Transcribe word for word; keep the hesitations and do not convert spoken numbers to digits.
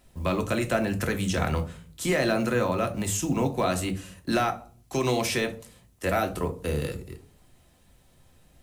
località nel Trevigiano. Chi è l'Andreola? Nessuno o quasi la conosce. Peraltro eh,